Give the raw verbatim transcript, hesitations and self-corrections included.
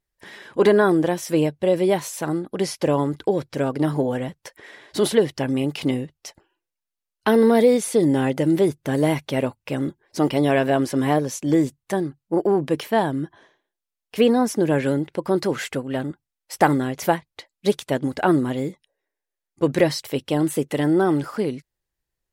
och den andra sveper över hjässan och det stramt åtdragna håret som slutar med en knut. Ann-Marie synar den vita läkarrocken som kan göra vem som helst liten och obekväm. Kvinnan snurrar runt på kontorstolen, stannar tvärt, riktad mot Ann-Marie. På bröstfickan sitter en namnskylt.